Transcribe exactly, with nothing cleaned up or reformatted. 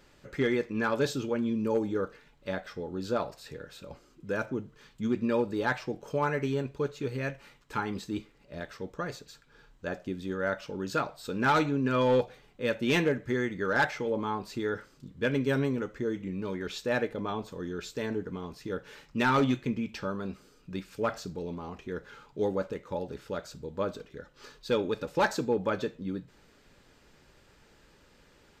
period. Now this is when you know your actual results here. So that would, you would know the actual quantity inputs you had times the actual prices. That gives you your actual results. So now you know at the end of the period your actual amounts here. Then again in a period you know your static amounts or your standard amounts here. Now you can determine the flexible amount here, or what they call the flexible budget here. So with the flexible budget, you would